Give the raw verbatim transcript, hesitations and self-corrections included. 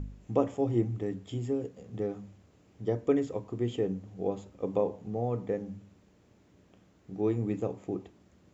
but for him the the Japanese Occupation was about more than going without food